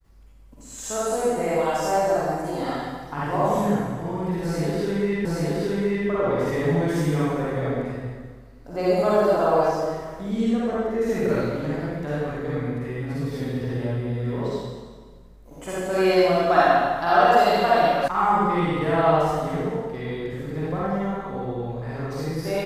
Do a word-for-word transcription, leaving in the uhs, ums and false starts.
Yo soy de Buenos Aires, Argentina. ¿A vos? Argentina. Oh, interesante. Yo soy, yo soy paraguay, somos vecinos prácticamente. ¿De qué parte de Paraguay sos? Y la parte central, y la capital prácticamente, no sé si sería bien de vos. Yo estoy en España. Ahora estoy en España. Ah, ok, ya salió que fuiste a España o es reciente. Sí.